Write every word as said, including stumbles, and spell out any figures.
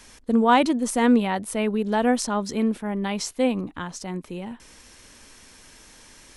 Then why did the Psammead say we'd let ourselves in for a nice thing? Asked Anthea.